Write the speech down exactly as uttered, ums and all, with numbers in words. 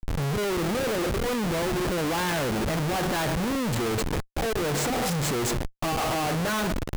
very little or no polarity. And what that means is polar substances are, are not